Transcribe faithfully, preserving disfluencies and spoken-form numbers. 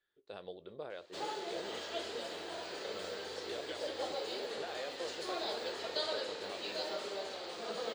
det här Modenberg att det är Nej, jag får inte